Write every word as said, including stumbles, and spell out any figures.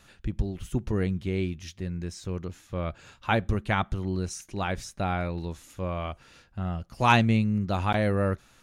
people super engaged in this sort of uh, hyper-capitalist lifestyle of uh, uh, climbing the hierarchy,